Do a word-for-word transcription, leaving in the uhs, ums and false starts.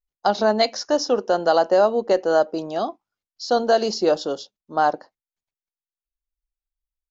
Els renecs que surten de la teva boqueta de pinyó són deliciosos, Marc.